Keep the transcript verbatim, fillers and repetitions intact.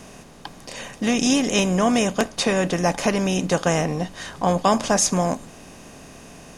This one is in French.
Le il est nommé recteur de l'Académie de Rennes en remplacement